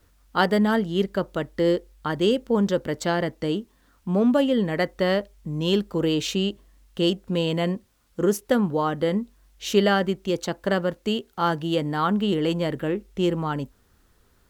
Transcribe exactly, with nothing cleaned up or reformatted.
அதனால் ஈர்க்கப்பட்டு அதே போன்ற பிரசாரத்தை மும்பையில் நடத்த Neil Qureshi, Keith Menon, Rustom warden, Shiladitya சக்கரவர்த்தி ஆகிய நான்கு இளைஞர்கள் தீர்மானித்தனர்.